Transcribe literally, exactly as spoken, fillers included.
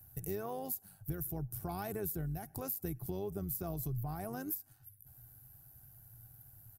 ills, therefore pride is their necklace. They clothe themselves with violence.